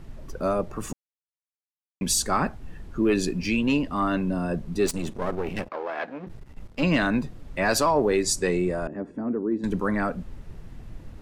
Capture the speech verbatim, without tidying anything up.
uh, performer Scott, who is Genie on uh, Disney's Broadway hit Aladdin. And, as always, they uh, have found a reason to bring out